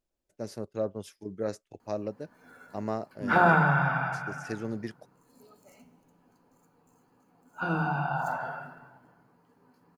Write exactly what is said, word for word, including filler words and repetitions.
Ondan sonra Trabzonspor biraz toparladı ama, eee, işte sezonu bir